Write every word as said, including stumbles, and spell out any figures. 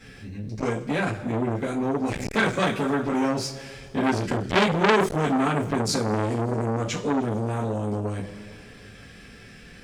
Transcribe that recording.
Mm-hmm. But yeah, it would have gotten old like that, like everybody else. It is a trip. Babe Ruth would not have been seventy-eight. He would have been much older than that along the way.